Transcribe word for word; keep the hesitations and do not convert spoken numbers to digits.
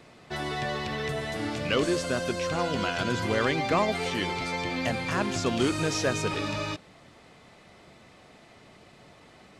Notice that the trowel man is wearing golf shoes, an absolute necessity.